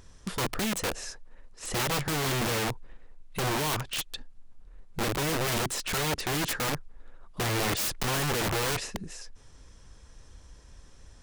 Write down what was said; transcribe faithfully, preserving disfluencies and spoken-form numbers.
The princess sat at her window and watched the blue knights trying to reach her on their splendid horses.